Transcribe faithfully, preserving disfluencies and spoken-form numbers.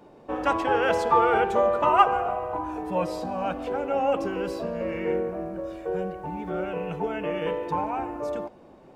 Duchess were to come for such an artisan, and even when it dies to